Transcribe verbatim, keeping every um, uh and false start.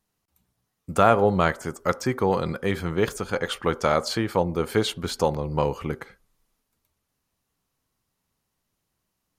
Daarom maakt dit artikel een evenwichtige exploitatie van de visbestanden mogelijk.